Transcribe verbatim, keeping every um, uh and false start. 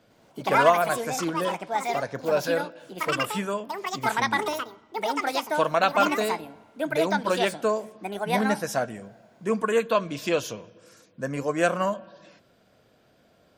y que lo hagan accesible para que pueda ser conocido y formará parte de un proyecto formará parte de un proyecto, de un proyecto de mi gobierno, muy necesario, de un proyecto ambicioso de mi gobierno